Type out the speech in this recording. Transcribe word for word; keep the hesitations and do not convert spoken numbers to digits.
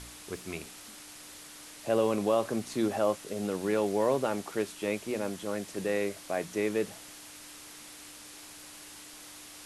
with me. Hello and welcome to Health in the Real World. I'm Chris Janke and I'm joined today by David